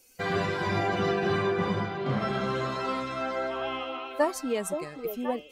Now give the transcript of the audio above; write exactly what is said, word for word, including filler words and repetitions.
thirty years ago, if you went